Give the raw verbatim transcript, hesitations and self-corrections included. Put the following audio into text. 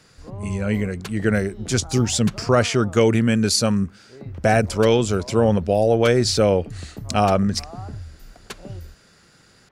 You know, you're gonna you're gonna just through some pressure goad him into some bad throws or throwing the ball away. So um, it's